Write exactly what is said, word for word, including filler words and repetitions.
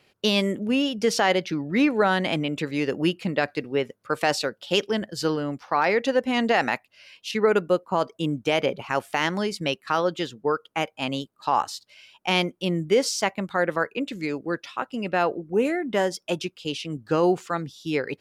In, we decided to rerun an interview that we conducted with Professor Caitlin Zaloom prior to the pandemic. She wrote a book called Indebted: How Families Make Colleges Work at Any Cost. And in this second part of our interview, we're talking about where does education go from here? It